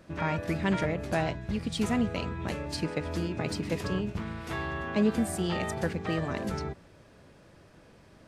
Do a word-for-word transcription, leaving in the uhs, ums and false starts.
by three hundred, but you could choose anything, like two fifty by two fifty, and you can see it's perfectly aligned.